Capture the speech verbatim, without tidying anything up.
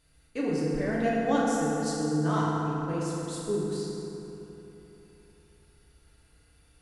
It was apparent at once that this was not a place for spooks.